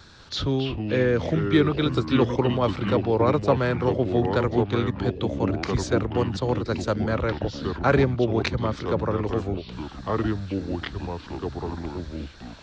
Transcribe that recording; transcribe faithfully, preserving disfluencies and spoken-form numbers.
gompieno ke letsatsi le golo mo Afrika Borwa re tsamayeng re go vouta re vokele diphetogo re tlise re bontshe gore re tla tlisa mmereko a reng bo botlhe mo Afrika Borwa le go vouta.